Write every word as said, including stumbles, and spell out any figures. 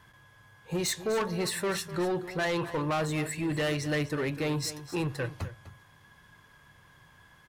He scored his first goal playing for Lazio a few days later against Inter.